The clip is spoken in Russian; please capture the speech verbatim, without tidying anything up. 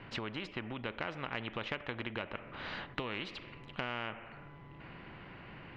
его действия будет доказано, а не площадка-агрегатор. То есть